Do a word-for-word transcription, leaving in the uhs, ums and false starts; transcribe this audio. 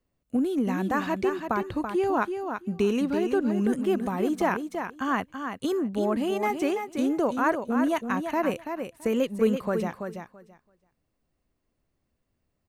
ᱩᱱᱤ ᱞᱟᱸᱫᱟ ᱦᱟᱹᱴᱤᱧ ᱯᱟᱴᱷᱚᱠᱤᱭᱟᱹᱣᱟᱜ ᱰᱮᱞᱤᱵᱷᱟᱨᱤ ᱫᱚ ᱱᱩᱱᱟᱹᱜ ᱜᱮ ᱵᱟᱹᱲᱤᱡᱟ ᱟᱨ ᱤᱧ ᱵᱚᱲᱦᱮᱭᱮᱱᱟ ᱡᱮ ᱤᱧ ᱫᱚ ᱟᱨ ᱩᱱᱤᱭᱟᱜ ᱟᱠᱷᱲᱟ ᱨᱮ ᱥᱮᱞᱮᱫ ᱵᱟᱹᱧ ᱠᱷᱚᱡᱟ ᱾